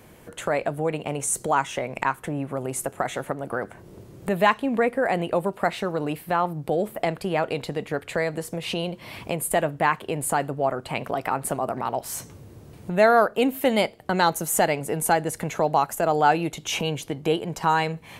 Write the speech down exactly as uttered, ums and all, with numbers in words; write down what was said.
Tray, avoiding any splashing after you release the pressure from the group. The vacuum breaker and the overpressure relief valve both empty out into the drip tray of this machine instead of back inside the water tank like on some other models. There are infinite amounts of settings inside this control box that allow you to change the date and time,